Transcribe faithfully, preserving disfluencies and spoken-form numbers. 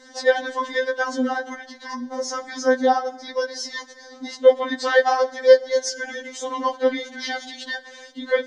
Специальный Verkehr der Nationalpolitiker und dafür seit Jahren thematisiert. Nicht nur Polizei, Beamte werden jetzt benötigt, sondern auch Tarifbeschäftigte, die können